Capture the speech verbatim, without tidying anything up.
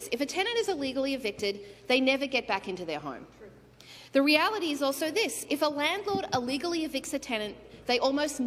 If a tenant is illegally evicted, they never get back into their home. The reality is also this. If a landlord illegally evicts a tenant, they almost